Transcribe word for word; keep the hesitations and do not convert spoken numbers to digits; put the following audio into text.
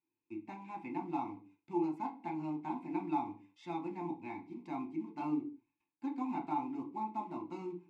tăng hai phẩy năm lần, thu ngân sách tăng hơn tám phẩy năm lần so với năm một nghìn chín trăm chín mươi tư. Kết cấu hạ tầng được quan tâm đầu tư